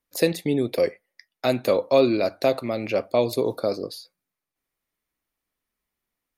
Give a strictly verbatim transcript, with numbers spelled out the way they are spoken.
Cent minutoj, antaŭ ol la tagmanĝa paŭzo okazos.